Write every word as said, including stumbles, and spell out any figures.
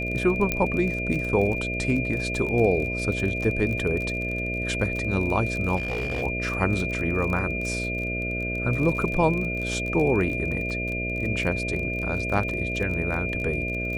It would probably be thought tedious to all such as dip into it, expecting a light novel or transitory romance, and look upon story in it, interesting as that is generally allowed to be,